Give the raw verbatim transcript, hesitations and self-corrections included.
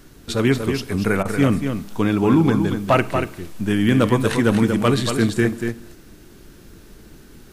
abiertos en relación con el volumen del parque de vivienda protegida municipal existente